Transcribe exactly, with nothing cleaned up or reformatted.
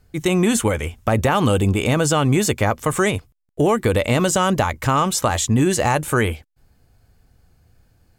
Everything newsworthy by downloading the Amazon Music app for free or go to amazon.com slash news ad free.